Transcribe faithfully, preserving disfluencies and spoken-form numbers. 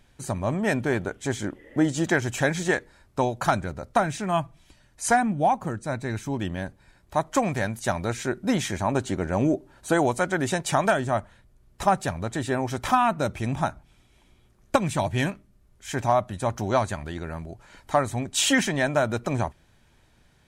怎么面对的？这是危机，这是全世界都看着的。但是呢 ，Sam Walker 在这个书里面，他重点讲的是历史上的几个人物，所以我在这里先强调一下，他讲的这些人物是他的评判。邓小平是他比较主要讲的一个人物，他是从七十年代的邓小平